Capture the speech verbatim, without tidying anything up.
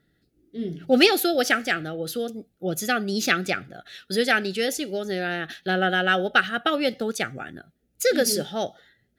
嗯，我没有说我想讲的，我说我知道你想讲的，我就讲你觉得是工程啦啦啦啦，我把他抱怨都讲完了。这个时候、嗯、